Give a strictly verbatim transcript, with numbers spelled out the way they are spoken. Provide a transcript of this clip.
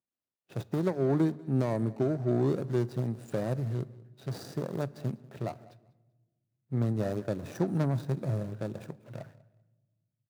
Så stille og roligt, når mit gode hoved er blevet til en færdighed, så ser jeg ting klart. Men jeg er i relation med mig selv, og jeg er i relation med dig.